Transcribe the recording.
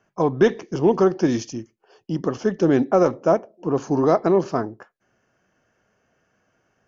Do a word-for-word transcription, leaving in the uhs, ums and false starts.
El bec és molt característic i perfectament adaptat per a furgar en el fang.